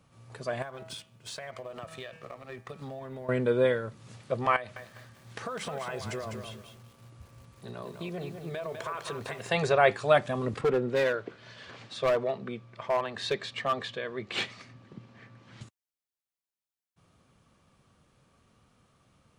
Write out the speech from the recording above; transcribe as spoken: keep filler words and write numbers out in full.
because I haven't sampled enough yet, but I'm going to be putting more and more into there of my personalized drums. drums. You know, even, even metal pots and things that I collect, I'm going to put in there, so I won't be hauling six trunks to every